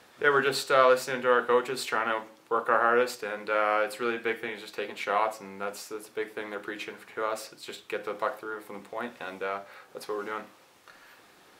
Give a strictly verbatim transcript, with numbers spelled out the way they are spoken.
Yeah, we're just uh, listening to our coaches, trying to work our hardest, and uh, it's really a big thing is just taking shots, and that's that's a big thing they're preaching to us. It's just get the puck through from the point, and uh, that's what we're doing.